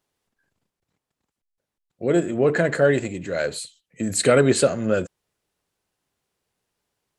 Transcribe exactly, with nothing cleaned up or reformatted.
What is, what kind of car do you think he drives? It's got to be something that